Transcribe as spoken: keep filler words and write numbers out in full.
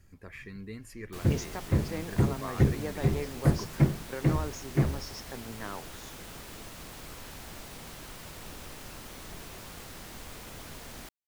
Està present a la majoria de llengües, però no als idiomes escandinaus.